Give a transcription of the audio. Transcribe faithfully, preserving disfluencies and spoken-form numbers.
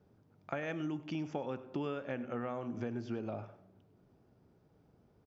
I am looking for a tour and around Venezuela.